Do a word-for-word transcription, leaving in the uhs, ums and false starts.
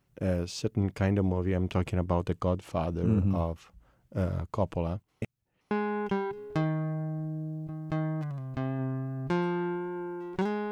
a certain kind of movie. I'm talking about The Godfather mm-hmm. of uh, Coppola.